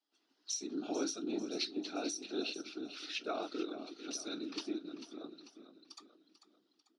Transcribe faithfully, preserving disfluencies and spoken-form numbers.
Sieben Häuser neben der Spitalskirche, fünf Stadel und die Kaserne gesegnet werden.